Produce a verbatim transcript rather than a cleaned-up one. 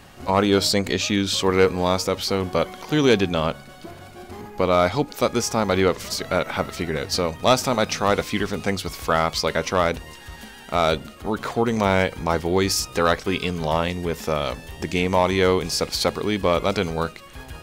audio sync issues sorted out in the last episode, but clearly I did not. But I hope that this time I do have, have it figured out. So last time I tried a few different things with Fraps, like I tried uh, recording my, my voice directly in line with uh, the game audio instead of separately, but that didn't work.